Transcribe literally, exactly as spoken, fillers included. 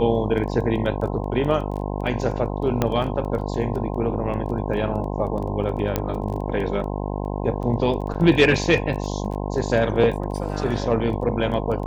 delle ricerche di mercato prima, hai già fatto il novanta per cento di quello che normalmente un italiano non fa quando vuole avviare un'impresa, che appunto vedere se, se serve, se risolve un problema a qualcuno.